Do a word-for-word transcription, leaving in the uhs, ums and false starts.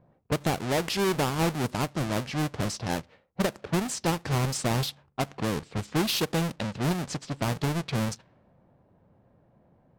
Get that luxury ride without the luxury price tag. Hit up quince.com slash upgrade for free shipping and three hundred sixty-five day returns.